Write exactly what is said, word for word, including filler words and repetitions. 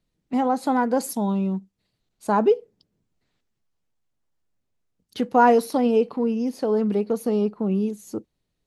relacionado a sonho, sabe? Tipo, ah, eu sonhei com isso, eu lembrei que eu sonhei com isso.